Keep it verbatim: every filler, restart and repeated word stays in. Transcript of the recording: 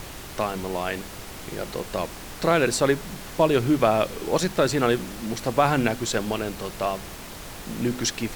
timeline. Ja tota, trailerissa oli paljon hyvää. Osittain siinä oli musta vähän näky semmoinen tota, nykyskifi